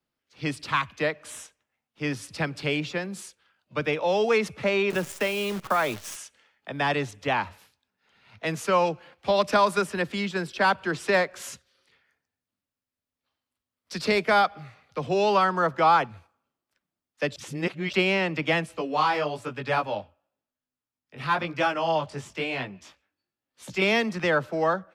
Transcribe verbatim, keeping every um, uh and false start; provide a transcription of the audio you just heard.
his tactics, his temptations, but they always pay the same price, and that is death. And so Paul tells us in Ephesians chapter six to take up the whole armor of God, that you stand against the wiles of the devil. And having done all, to stand. Stand, therefore,